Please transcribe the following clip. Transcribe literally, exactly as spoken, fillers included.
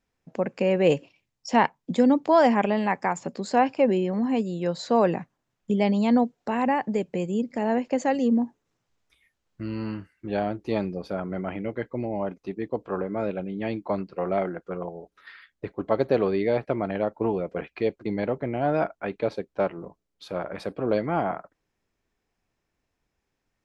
porque ve, o sea, yo no puedo dejarla en la casa. Tú sabes que vivimos allí yo sola y la niña no para de pedir cada vez que salimos. Mm, ya entiendo, o sea, me imagino que es como el típico problema de la niña incontrolable, pero disculpa que te lo diga de esta manera cruda, pero es que primero que nada hay que aceptarlo. O sea, ese problema